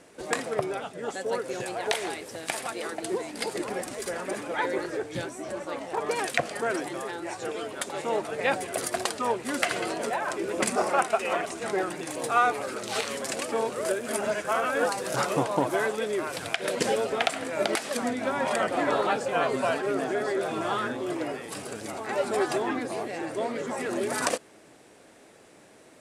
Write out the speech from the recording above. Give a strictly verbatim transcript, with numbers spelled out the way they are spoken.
That's like the only downside to the R V thing. Pirate is just is like ten pounds to make. So yeah. So here's um, so the cars are very linear. Too many guys are very non-linear. So as long as as long as you get linear.